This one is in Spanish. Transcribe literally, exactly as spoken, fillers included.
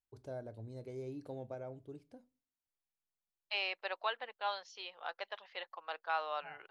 ¿Gusta la comida que hay ahí como para un turista? Eh, pero ¿cuál mercado en sí? ¿A qué te refieres con mercado? ¿Al,